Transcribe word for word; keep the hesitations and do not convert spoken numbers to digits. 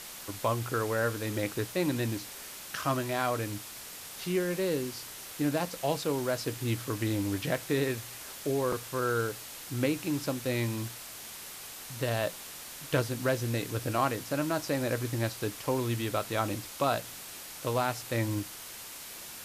or bunker, wherever they make their thing, and then just coming out and here it is. You know, that's also a recipe for being rejected or for making something that doesn't resonate with an audience. And I'm not saying that everything has to totally be about the audience, but the last thing